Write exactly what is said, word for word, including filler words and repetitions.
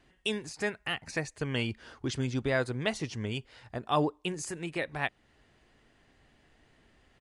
instant access to me, which means you'll be able to message me and I will instantly get back.